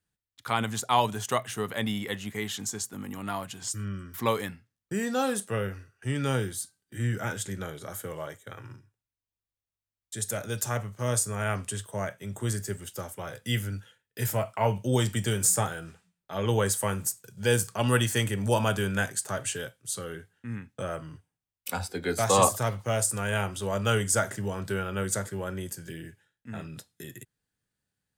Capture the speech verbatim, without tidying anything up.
kind of just out of the structure of any education system, and you're now just mm. floating. Who knows, bro? Who knows? Who actually knows? I feel like um, just that the type of person I am, just quite inquisitive with stuff. Like, even if I, I'll always be doing something, I'll always find there's. I'm already thinking, what am I doing next? Type shit. So, mm. um, that's the good. That's start. Just the type of person I am. So I know exactly what I'm doing. I know exactly what I need to do, mm. and it,